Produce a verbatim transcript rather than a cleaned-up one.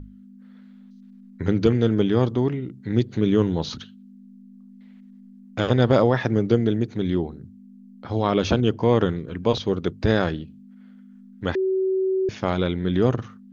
من ضمن المليار دول مية مليون مصري. انا بقى واحد من ضمن ال مية مليون. هو علشان يقارن الباسورد بتاعي محف على المليار